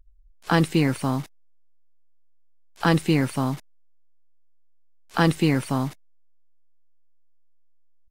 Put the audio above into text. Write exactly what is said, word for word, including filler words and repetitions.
unfearful, unfearful, unfearful.